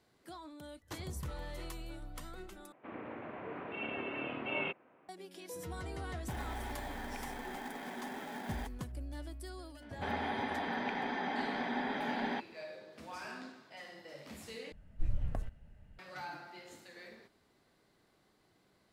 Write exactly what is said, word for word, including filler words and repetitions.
Gonna look this way. Baby keeps his money where his mouth is, and I can never do it without. You go one and then two. Grab this through.